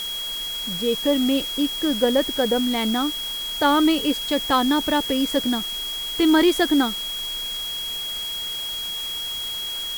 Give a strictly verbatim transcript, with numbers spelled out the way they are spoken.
जेकर में इक गलत कदम लैन्नां तां में इस चट्टाना परा पेई सकनां ते मरी सकनां।